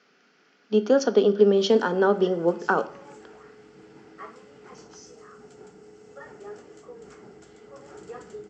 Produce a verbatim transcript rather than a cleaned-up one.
Details of the implementation are now being worked out.